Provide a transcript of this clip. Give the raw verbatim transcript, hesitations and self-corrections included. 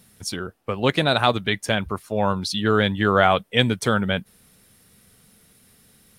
this year. But looking at how the Big Ten performs year in, year out in the tournament,